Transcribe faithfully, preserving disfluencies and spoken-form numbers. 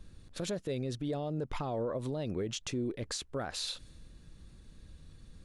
Such a thing is beyond the power of language to express.